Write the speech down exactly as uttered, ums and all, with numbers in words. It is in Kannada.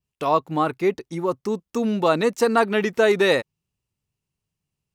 ಸ್ಟಾಕ್ ಮಾರ್ಕೆಟ್ ಇವತ್ತು ತುಂಬಾನೇ ಚೆನ್ನಾಗ್ ನಡೀತಾ ಇದೆ.